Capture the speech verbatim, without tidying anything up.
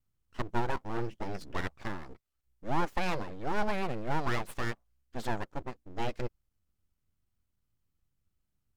Kubota Orange Days Get a Pound. Your family, your land, and your welfare deserve equipment they can